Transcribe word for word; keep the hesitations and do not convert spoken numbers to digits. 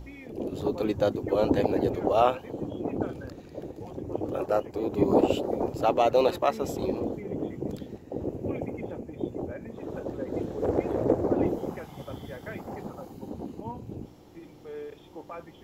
Os outros ali tá adubando, terminando de adubar. Plantar tudo. Sabadão nós passa assim, ó.